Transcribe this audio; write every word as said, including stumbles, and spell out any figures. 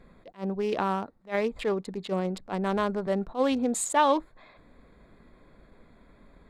and we are very thrilled to be joined by none other than Polly himself.